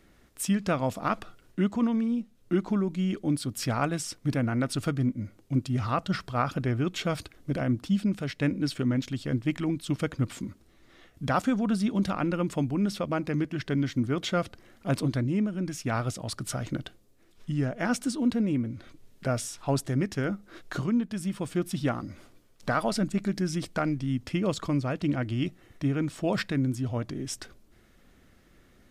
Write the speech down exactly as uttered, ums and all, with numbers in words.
zielt darauf ab, Ökonomie, Ökologie und Soziales miteinander zu verbinden und die harte Sprache der Wirtschaft mit einem tiefen Verständnis für menschliche Entwicklung zu verknüpfen. Dafür wurde sie unter anderem vom Bundesverband der mittelständischen Wirtschaft als Unternehmerin des Jahres ausgezeichnet. Ihr erstes Unternehmen, das Haus der Mitte, gründete sie vor vierzig Jahren. Daraus entwickelte sich dann die Theos Consulting A G, deren Vorständin sie heute ist.